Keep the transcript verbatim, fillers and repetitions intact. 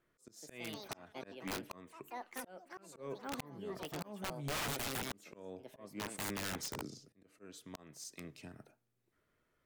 the same path that you've gone through. So, how have you taken control of your finances in the first months in Canada?